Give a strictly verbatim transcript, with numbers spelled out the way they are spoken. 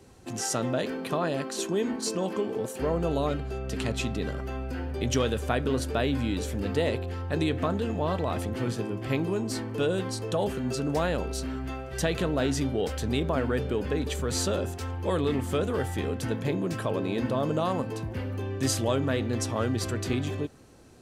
You can sunbake, kayak, swim, snorkel or throw in a line to catch your dinner. Enjoy the fabulous bay views from the deck and the abundant wildlife inclusive of penguins, birds, dolphins and whales. Take a lazy walk to nearby Red Bill Beach for a surf, or a little further afield to the penguin colony in Diamond Island. This low maintenance home is strategically